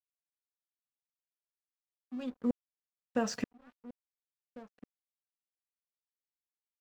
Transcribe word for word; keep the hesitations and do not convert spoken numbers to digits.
Oui, oui, parce que